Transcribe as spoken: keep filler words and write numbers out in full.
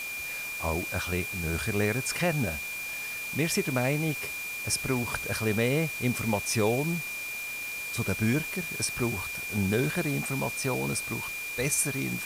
auch ein bisschen näher lernen zu kennen. Wir sind der Meinung, es braucht ein bisschen mehr Information zu den Bürgern, es braucht nähere Informationen, es braucht bessere Informationen.